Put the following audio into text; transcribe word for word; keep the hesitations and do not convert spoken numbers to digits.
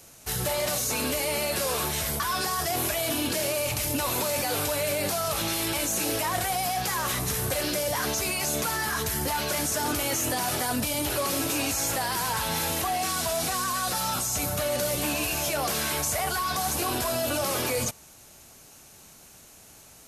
Pero sin ego, habla de frente, no juega el juego, en sin carreta, prende la chispa, la prensa honesta también conquista. Fue abogado, sí, pero eligió ser la voz de un pueblo que